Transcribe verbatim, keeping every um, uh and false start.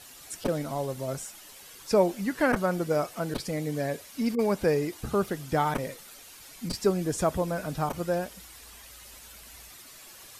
It's killing all of us. So you're kind of under the understanding that even with a perfect diet, you still need to supplement on top of that?